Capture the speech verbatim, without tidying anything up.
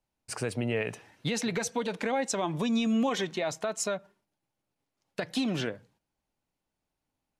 сказать, меняет. Если Господь открывается вам, вы не можете остаться таким же.